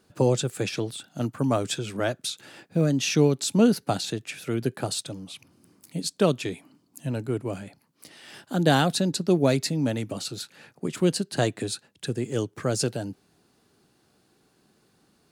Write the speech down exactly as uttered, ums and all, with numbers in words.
port officials and promoters' reps who ensured smooth passage through the customs. It's dodgy, in a good way. And out into the waiting minibuses, which were to take us to the Il Presidente.